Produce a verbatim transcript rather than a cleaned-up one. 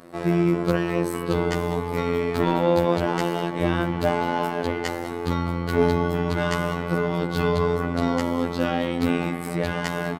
di presto che ora di andare, un altro giorno già inizia.